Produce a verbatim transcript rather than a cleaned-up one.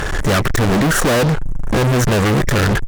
The opportunity fled, and has never returned.